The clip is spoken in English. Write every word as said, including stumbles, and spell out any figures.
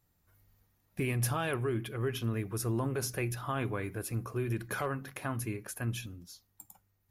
The entire route originally was a longer state highway that included current county extensions.